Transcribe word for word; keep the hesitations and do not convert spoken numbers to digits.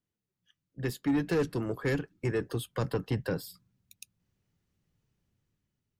Despídete de tu mujer y de tus patatitas.